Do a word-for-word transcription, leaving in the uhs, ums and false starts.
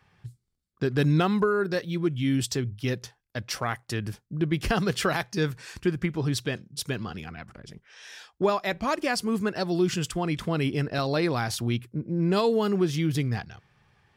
The, the number that you would use to get attracted, to become attractive to the people who spent spent money on advertising. Well, at Podcast Movement Evolutions twenty twenty in L A last week, no one was using that number.